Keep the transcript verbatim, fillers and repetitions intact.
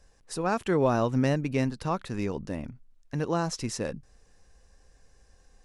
So after a while the man began to talk to the old dame, and at last he said,